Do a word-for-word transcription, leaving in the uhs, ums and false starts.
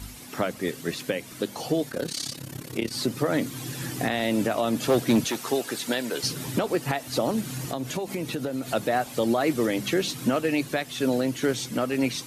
appropriate respect, the caucus is supreme. And I'm talking to caucus members, not with hats on. I'm talking to them about the Labor interest, not any factional interest, not any